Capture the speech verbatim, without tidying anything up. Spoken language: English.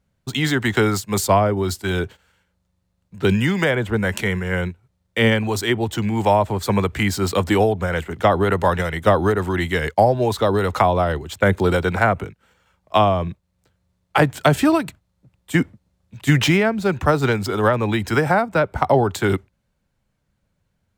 It was easier because Masai was the the new management that came in and was able to move off of some of the pieces of the old management, got rid of Bargnani, got rid of Rudy Gay, almost got rid of Kyle Lowry, which thankfully that didn't happen. Um, I I feel like, do do G Ms and presidents around the league, do they have that power to